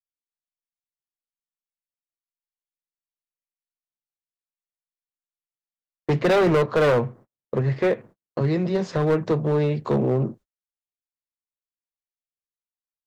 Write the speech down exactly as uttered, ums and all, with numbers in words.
Sí creo y no creo, porque es que hoy en día se ha vuelto muy común